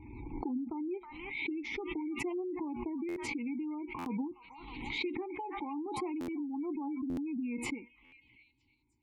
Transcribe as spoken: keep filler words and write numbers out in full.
কোম্পানির শীর্ষ পরিচালন কর্তাদের ছেড়ে দেওয়ার খবর সেখানকার কর্মচারীদের মনোবল ভেঙে দিয়েছে।